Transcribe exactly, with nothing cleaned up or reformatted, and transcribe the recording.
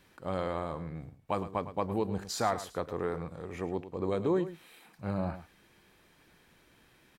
э, под, под, подводных царств, которые живут под водой.